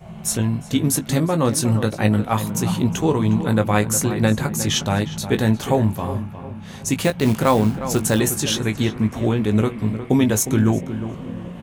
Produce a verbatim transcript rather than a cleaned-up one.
Die im September neunzehnhunderteinundachtzig in Toruń an der Weichsel in ein Taxi steigt, wird ein Traum wahr. Sie kehrt dem grauen, sozialistisch regierten Polen den Rücken, um in das Gelobe